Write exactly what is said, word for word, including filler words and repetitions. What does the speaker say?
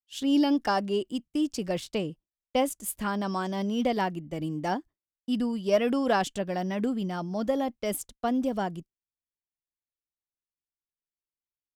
ಶ್ರೀಲಂಕಾಗೆ ಇತ್ತೀಚಿಗಷ್ಟೇ test ಸ್ಥಾನಮಾನ ನೀಡಲಾಗಿದ್ದರಿಂದ ಇದು ಎರಡೂ ರಾಷ್ಟ್ರಗಳ ನಡುವಿನ ಮೊದಲ ಟೆಸ್ಟ್ ಪಂದ್ಯವಾಗಿ.